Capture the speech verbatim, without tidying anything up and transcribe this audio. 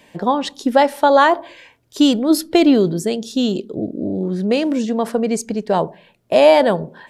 Grange, que vai falar que nos períodos em que os membros de uma família espiritual eram